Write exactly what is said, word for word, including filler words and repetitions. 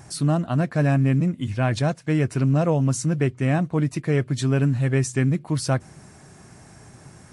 sunan ana kalemlerinin ihracat ve yatırımlar olmasını bekleyen politika yapıcıların heveslerini kursak